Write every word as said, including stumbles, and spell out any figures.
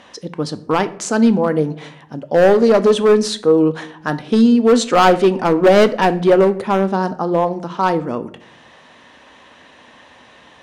It was a bright sunny morning, and all the others were in school, and he was driving a red and yellow caravan along the high road.